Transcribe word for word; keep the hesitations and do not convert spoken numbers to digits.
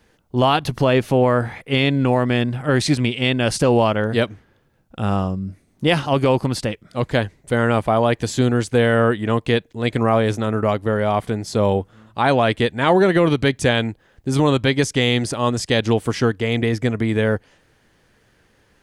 lot to play for in Norman, or excuse me, in uh, Stillwater. Yep. Um, yeah, I'll go Oklahoma State. Okay, fair enough. I like the Sooners there. You don't get Lincoln Riley as an underdog very often, so I like it. Now we're going to go to the Big Ten. This is one of the biggest games on the schedule for sure. Game day is going to be there.